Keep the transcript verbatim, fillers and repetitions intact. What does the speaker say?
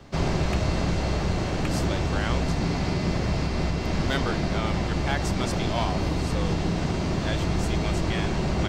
Select ground. Remember, um, your packs must be off. So as you can see, once again, my